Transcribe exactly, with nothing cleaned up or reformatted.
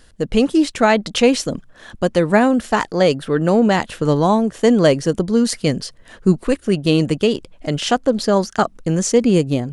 The Pinkies tried to chase them, but their round, fat legs were no match for the long, thin legs of the Blueskins, who quickly gained the gate and shut themselves up in the city again.